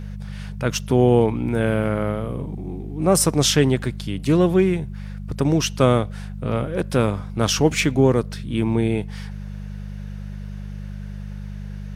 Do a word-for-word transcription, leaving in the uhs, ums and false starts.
Так что э, у нас отношения какие? Деловые, потому что э, это наш общий город, и мы